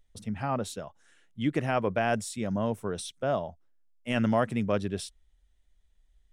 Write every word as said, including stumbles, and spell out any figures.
team how to sell. You could have a bad C M O for a spell, and the marketing budget is